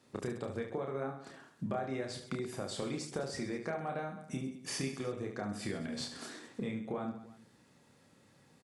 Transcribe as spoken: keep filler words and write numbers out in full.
cuartetos de cuerda, varias piezas solistas y de cámara y ciclos de canciones. En cuanto